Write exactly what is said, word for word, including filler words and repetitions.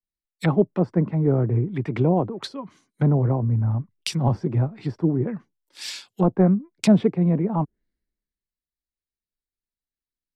Jag hoppas den kan göra dig lite glad också med några av mina knasiga historier. Och att den kanske kan ge dig an-